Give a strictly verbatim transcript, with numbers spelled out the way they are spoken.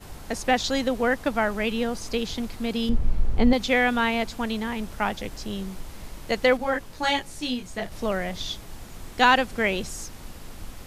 especially the work of our radio station committee and the Jeremiah twenty-nine project team, that their work plants seeds that flourish. God of grace,